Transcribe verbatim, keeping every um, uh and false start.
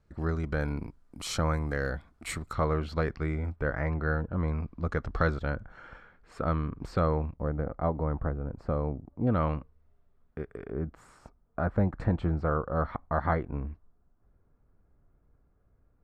really been showing their true colors lately, their anger. I mean, look at the president, um, so or the outgoing president. So you know, it, it's I think tensions are are, are heightened.